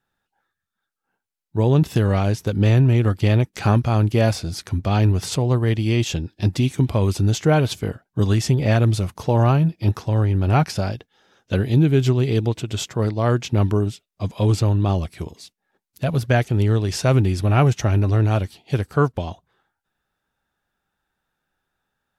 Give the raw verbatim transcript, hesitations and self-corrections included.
Rowland theorized that man-made organic compound gases combine with solar radiation and decompose in the stratosphere, releasing atoms of chlorine and chlorine monoxide that are individually able to destroy large numbers of ozone molecules. That was back in the early seventies when I was trying to learn how to hit a curveball.